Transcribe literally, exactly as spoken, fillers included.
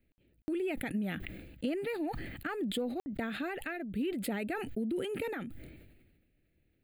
ᱠᱩᱞᱤ ᱟᱠᱟᱫ ᱢᱮᱭᱟ, ᱮᱱᱨᱮᱦᱚᱸ ᱟᱢ ᱡᱚᱦᱚᱲ ᱰᱟᱦᱟᱨ ᱟᱨ ᱵᱷᱤᱲ ᱡᱟᱭᱜᱟᱢ ᱩᱫᱩᱜ ᱟᱹᱧ ᱠᱟᱱᱟᱢ᱾